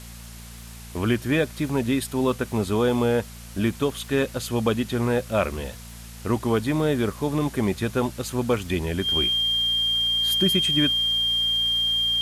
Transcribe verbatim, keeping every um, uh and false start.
В Литве активно действовала так называемая Литовская освободительная армия, руководимая Верховным комитетом освобождения Литвы. С тысяча девятьсот